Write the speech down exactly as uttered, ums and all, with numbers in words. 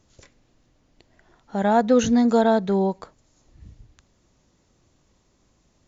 радужный городок